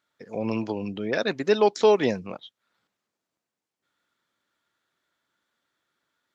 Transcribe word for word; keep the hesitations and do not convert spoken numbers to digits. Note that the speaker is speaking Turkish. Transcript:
Onun bulunduğu yer. Bir de Lothlorien var.